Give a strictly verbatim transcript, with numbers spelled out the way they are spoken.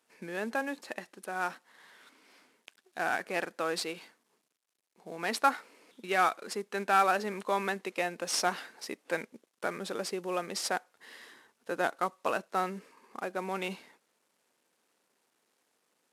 myöntänyt, että tämä ää, kertoisi huumeista. Ja sitten täällä esim. Kommenttikentässä sitten tämmöisellä sivulla, missä tätä kappaletta on aika moni